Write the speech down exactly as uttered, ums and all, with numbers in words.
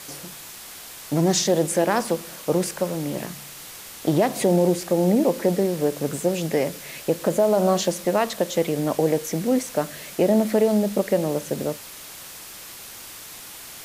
Вона ширить заразу руського міра. І я цьому руському міру кидаю виклик завжди. Як казала наша співачка чарівна Оля Цибульська, Ірина Фаріон не прокинулася два